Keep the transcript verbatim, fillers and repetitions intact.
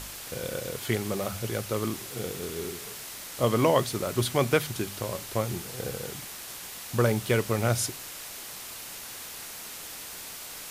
eh, filmerna rent över, eh, överlag så där, då ska man definitivt ta, ta en eh, blänkare på den här